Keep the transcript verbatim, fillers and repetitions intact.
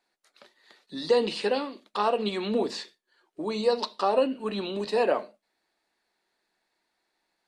Llan kra qqaren yemmut, wiyaḍ qqaren ur yemmut ara.